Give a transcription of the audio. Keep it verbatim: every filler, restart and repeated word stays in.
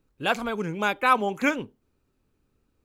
แล้วทำไมคุณถึงมาเก้าโมงครึ่ง